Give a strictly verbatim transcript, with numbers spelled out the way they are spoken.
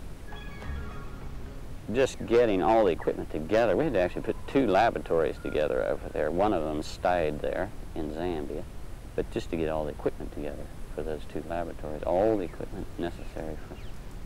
just getting all the equipment together. We had to actually put two laboratories together over there. One of them stayed there in Zambia, but just to get all the equipment together for those two laboratories, all the equipment necessary for